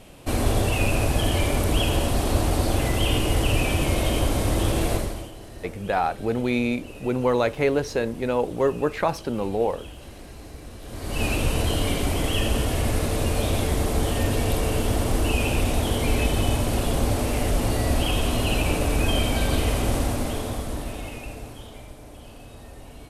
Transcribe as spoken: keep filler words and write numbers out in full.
Like that, when we when we're like, hey, listen, you know, we're we're trusting the Lord.